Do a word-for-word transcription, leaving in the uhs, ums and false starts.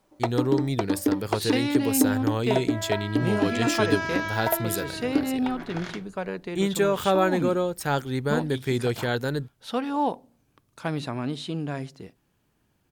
اینا رو میدونستن به خاطر اینکه با صحنه‌های این چنینی مواجه شده بودن و حدس می‌زدن. اینجا خبرنگارا تقریباً به پیدا کردن